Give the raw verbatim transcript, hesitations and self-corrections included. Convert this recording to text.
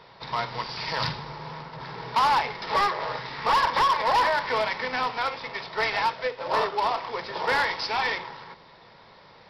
Find one carrot. Hi! Haircut. I couldn't help noticing this great outfit, the way you walk, which is very exciting.